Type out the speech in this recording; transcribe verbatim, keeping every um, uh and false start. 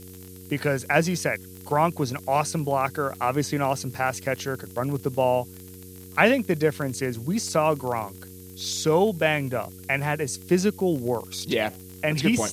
Because, as he said, Gronk was an awesome blocker, obviously an awesome pass catcher, could run with the ball. I think the difference is we saw Gronk so banged up and had his physical worst. Yeah, and he